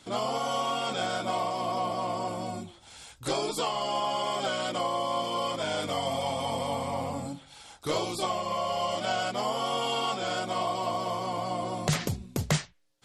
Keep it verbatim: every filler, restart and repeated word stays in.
On and on, goes on and on and on, goes on and on and on.